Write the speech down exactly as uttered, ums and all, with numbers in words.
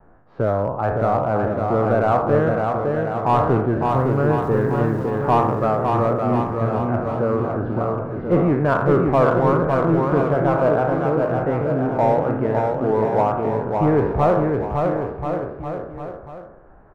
So I thought I would throw that out there. Also, disclaimers, there is talk about drug use in the episode as well. If you've not heard part one, please go check out that episode. And thank you all again for watching. Here is part, here is part, part, part, part, part.